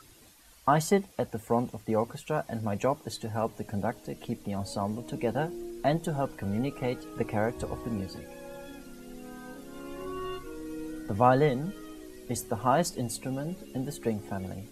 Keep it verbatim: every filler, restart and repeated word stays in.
I sit at the front of the orchestra and my job is to help the conductor keep the ensemble together and to help communicate the character of the music. The violin is the highest instrument in the string family.